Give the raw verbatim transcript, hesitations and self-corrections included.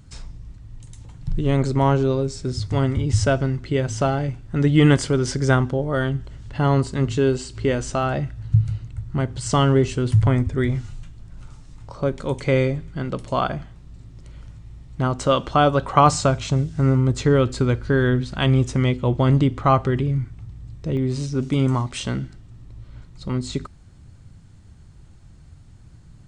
The Young's modulus is one e seven P S I, and the units for this example are in pounds, inches, P S I. My Poisson ratio is zero point three. Click OK and apply. Now to apply the cross-section and the material to the curves, I need to make a one D property that uses the beam option. So once you